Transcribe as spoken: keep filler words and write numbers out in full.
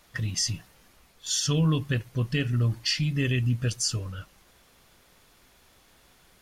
crisi, solo per poterlo uccidere di persona.